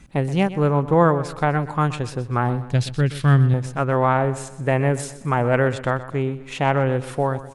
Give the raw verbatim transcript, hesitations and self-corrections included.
As yet little Dora was quite unconscious of my desperate firmness. Otherwise, then as my letters darkly shadowed it forth,